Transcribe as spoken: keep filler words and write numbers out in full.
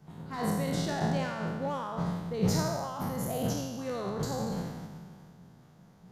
has been shut down while they tow off this eighteen-wheeler. We're told